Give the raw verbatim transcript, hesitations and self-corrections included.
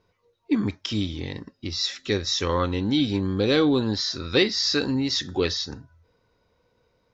Imekkiyen yessefk ad sɛun nnig mraw n sḍis n yiseggasen.